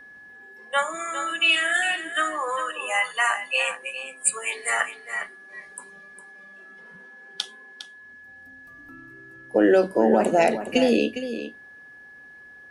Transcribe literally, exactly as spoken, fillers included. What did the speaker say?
Noria, Noria, la N suena. Coloco guardar, clic.